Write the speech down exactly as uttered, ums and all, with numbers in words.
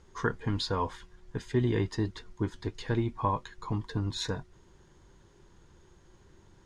Krepp himself, affiliated with the Kelly Park Compton set.